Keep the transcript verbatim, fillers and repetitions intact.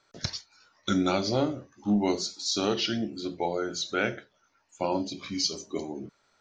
Another, who was searching the boy's bag, found the piece of gold.